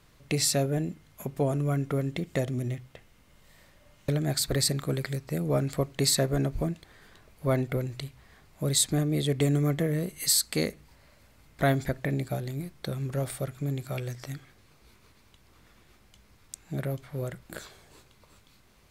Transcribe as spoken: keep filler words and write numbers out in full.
सैंतालीस upon one twenty terminate. चलो हम एक्सप्रेशन को लिख लेते हैं one forty seven upon one twenty, और इसमें हम ये जो डिनोमिनेटर है इसके प्राइम फैक्टर निकालेंगे। तो हम रफ वर्क में निकाल लेते हैं, रफ वर्क